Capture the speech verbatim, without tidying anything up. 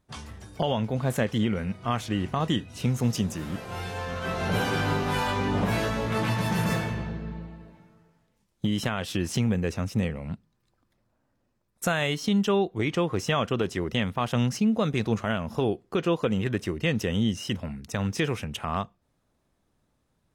澳网公开赛第一轮，阿什利·巴蒂轻松晋级。以下是新闻的详细内容。在新州、维州和西澳州的酒店发生新冠病毒传染后，各州和领地的酒店检疫系统将接受审查。